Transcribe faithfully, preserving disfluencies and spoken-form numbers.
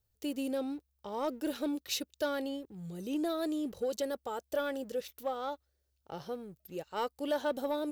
प्रतिदिनम् आगृहं क्षिप्तानि मलिनानि भोजनपात्राणि दृष्ट्वा अहं व्याकुलः भवामि।